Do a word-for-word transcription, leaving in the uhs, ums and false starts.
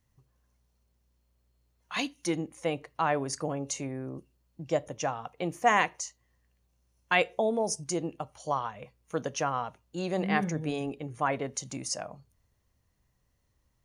I didn't think I was going to get the job. In fact, I almost didn't apply for the job, even mm. after being invited to do so.